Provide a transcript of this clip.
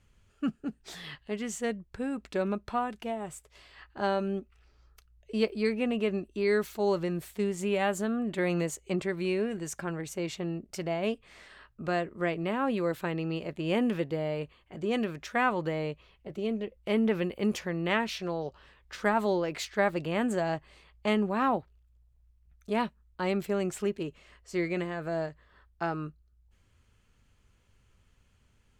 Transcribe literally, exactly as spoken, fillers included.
I just said pooped on my podcast. Um, you're going to get an earful of enthusiasm during this interview, this conversation today. But right now you are finding me at the end of a day, at the end of a travel day, at the end, end of an international travel extravaganza. And wow, yeah, I am feeling sleepy. So you're going to have a... um.